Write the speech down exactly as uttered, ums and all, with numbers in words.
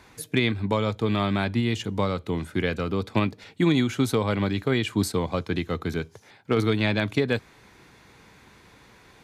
Veszprém, Balatonalmádi és Balatonfüred ad otthont június huszonharmadika és huszonhatodika között. Rozgonyi Ádám kérdezte,